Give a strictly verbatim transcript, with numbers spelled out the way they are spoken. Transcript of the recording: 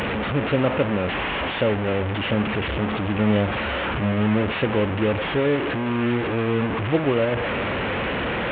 To na pewno jest przełom dziesiątkę z punktu widzenia młodszego odbiorcy i w ogóle